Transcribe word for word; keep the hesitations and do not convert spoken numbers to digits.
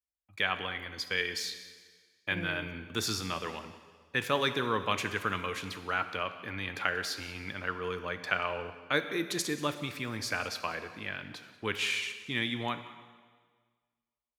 gabbling in his face. And Mm. then this is another one. It felt like there were a bunch of different emotions wrapped up in the entire scene, and I really liked how I, it just it left me feeling satisfied at the end, which you know you want